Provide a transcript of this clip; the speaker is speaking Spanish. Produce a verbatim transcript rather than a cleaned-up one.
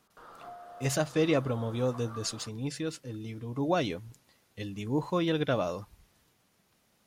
Esa feria promovió desde sus inicios el libro uruguayo, el dibujo y el grabado.